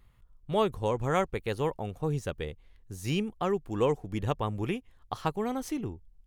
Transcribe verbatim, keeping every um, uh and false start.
মই ঘৰ ভাড়াৰ পেকেজৰ অংশ হিচাপে জিম আৰু পুলৰ সুবিধা পাম বুলি আশা কৰা নাছিলোঁ।